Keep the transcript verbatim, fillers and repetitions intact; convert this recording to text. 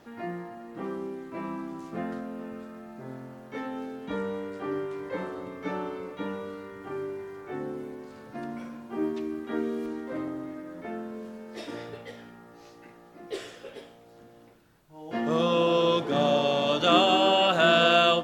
Oh God, our help,